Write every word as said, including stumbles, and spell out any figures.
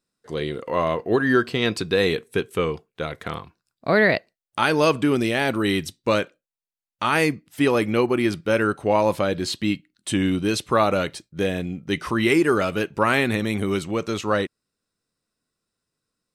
Uh, order your can today at fitfo dot com. Order it. I love doing the ad reads, but I feel like nobody is better qualified to speak to this product than the creator of it, Brian Hemming, who is with us right